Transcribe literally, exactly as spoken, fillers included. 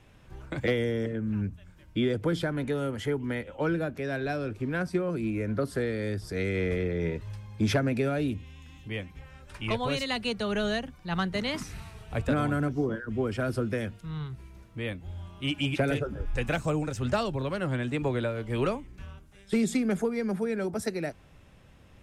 Eh, y después ya me quedo, me, Olga queda al lado del gimnasio y entonces, eh, y ya me quedo ahí. Bien. ¿Y ¿Cómo después... viene la keto, brother? ¿La mantenés? Ahí está. No, no, no pude, no pude, ya la solté. Mm. Bien. ¿Y, y te, te trajo algún resultado, por lo menos, en el tiempo que, la, que duró? Sí, sí, me fue bien, me fue bien. Lo que pasa es que la...